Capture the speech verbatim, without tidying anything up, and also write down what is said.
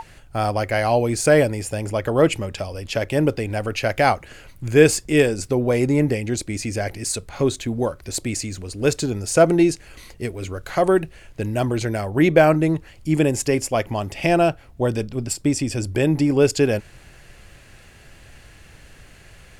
Uh, like I always say on these things, like a roach motel, they check in, but they never check out. This is the way the Endangered Species Act is supposed to work. The species was listed in the seventies. It was recovered. The numbers are now rebounding, even in states like Montana, where the, where the species has been delisted and